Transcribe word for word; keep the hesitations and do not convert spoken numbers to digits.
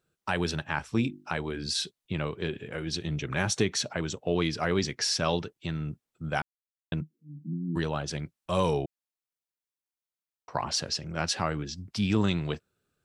I was an athlete. I was, you know, I was in gymnastics. I was always, I always excelled in that, and realizing, oh, processing, that's how I was dealing with